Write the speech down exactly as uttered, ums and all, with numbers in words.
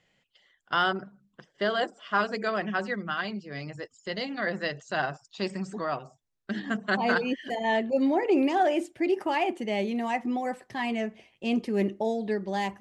Um, Phyllis, how's it going? How's your mind doing? Is it sitting or is it uh, chasing squirrels? Hi, Lisa. Good morning. No, it's pretty quiet today. You know, I've morphed kind of into an older black